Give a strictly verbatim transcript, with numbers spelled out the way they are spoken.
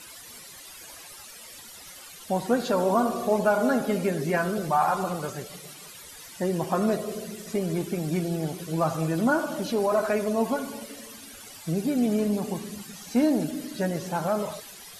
Осылайша оған қолдарынан келген зиянның барлығын жасайды. Ей Мұхаммед, сен ертең еліңнен қуыласың деді ма? Кеше Уарақа ибн Науфал, неге мен елімнен қуылдым? Сен және саған